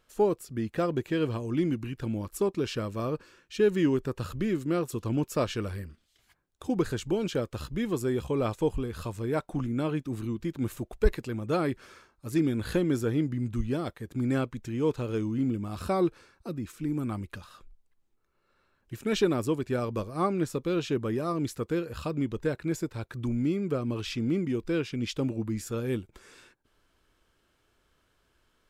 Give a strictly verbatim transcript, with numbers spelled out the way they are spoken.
נפוץ בעיקר בקרב העולים מברית המועצות לשעבר שהביאו את התחביב מארצות המוצא שלהם. קחו בחשבון שהתחביב הזה יכול להפוך לחוויה קולינרית ובריאותית מפוקפקת למדי, אז אם אינכם מזהים במדויק את מיני הפטריות הראויים למאכל, עדיף להימנע מכך. לפני שנעזוב את יער ברעם, נספר שביער מסתתר אחד מבתי הכנסת הקדומים והמרשימים ביותר שנשתמרו בישראל.